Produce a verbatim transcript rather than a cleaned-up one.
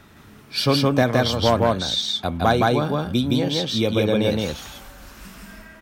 Són terres bones, amb aigua, vinyes i avellaners.